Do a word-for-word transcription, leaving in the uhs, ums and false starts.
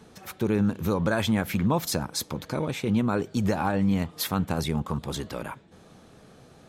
w którym wyobraźnia filmowca spotkała się niemal idealnie z fantazją kompozytora.